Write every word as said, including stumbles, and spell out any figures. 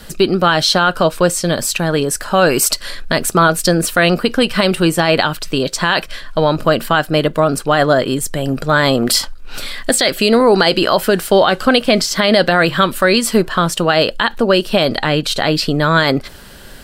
Bitten by a shark off Western Australia's coast. Max Marsden's friend quickly came to his aid after the attack. A one point five metre bronze whaler is being blamed. A state funeral may be offered for iconic entertainer Barry Humphries, who passed away at the weekend, aged eighty-nine.